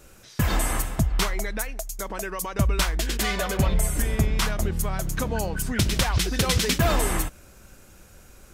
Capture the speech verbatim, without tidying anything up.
Wine a dine, up on the rubber double line. Three now me one, three now me five. Come on, freak it out. Sit down, sit down.